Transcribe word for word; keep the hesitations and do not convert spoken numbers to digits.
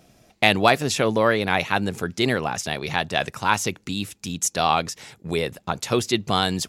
And wife of the show, Lori, and I had them for dinner last night. We had uh, the classic beef Dietz dogs with on toasted buns